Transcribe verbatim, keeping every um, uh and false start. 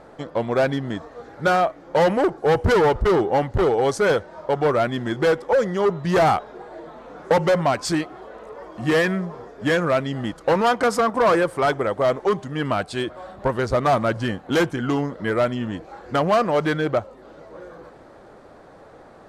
or running mate. Now, or move or pay or pay on pay or say or running mate. But on your beer or be matchy yen yen running mate. On one can crow your flag, but I on to me matchy Professor Nana Jane, let alone the running mate. Now, one or the neighbor.